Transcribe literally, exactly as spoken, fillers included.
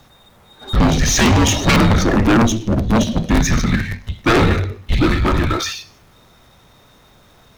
Los diseños fueron desarrollados por dos potencias del eje, Italia y la Alemania nazi.